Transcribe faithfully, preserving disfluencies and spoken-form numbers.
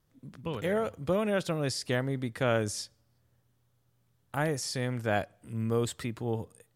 bow and arrow, arrow. Bow and arrows don't really scare me because I assumed that most people